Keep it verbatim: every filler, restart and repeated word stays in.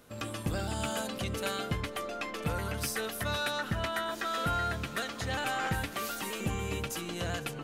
Tuhan kita bersefahaman menjadi titian